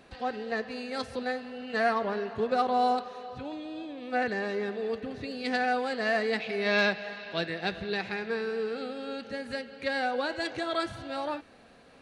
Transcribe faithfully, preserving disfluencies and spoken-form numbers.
والذي يصلى النار الكبرى ثم لا يموت فيها ولا يحيا قد أفلح من تزكى وذكر اسم ربه